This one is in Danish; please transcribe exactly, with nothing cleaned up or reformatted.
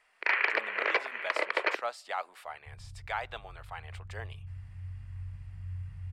Join the millions of investors who trust Yahoo Finance to guide them on their financial journey.